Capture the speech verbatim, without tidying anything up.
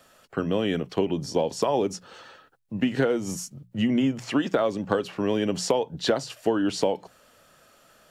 per million of total dissolved solids, because you need three thousand parts per million of salt just for your salt